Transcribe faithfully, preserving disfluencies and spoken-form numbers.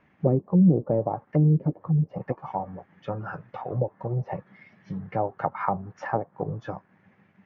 為工務計劃丁級工程的項目進行土木工程、研究及勘測工作